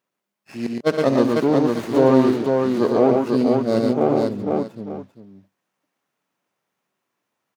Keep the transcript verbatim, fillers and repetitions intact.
He had understood the story the old king had told him.